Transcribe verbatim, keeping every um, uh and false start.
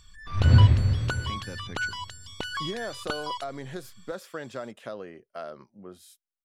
Paint that picture. Yeah, so I mean, his best friend Johnny Kelly um, was